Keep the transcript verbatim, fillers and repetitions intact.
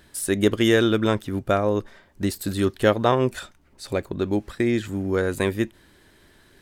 C'est Gabriel Leblanc qui vous parle des studios de Cœur d'encre sur la Côte de Beaupré. Je vous invite